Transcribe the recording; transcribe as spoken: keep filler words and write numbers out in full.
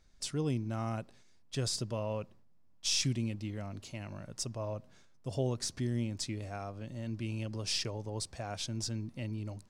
It's really not just about shooting a deer on camera. It's about the whole experience you have and being able to show those passions and, and, you know,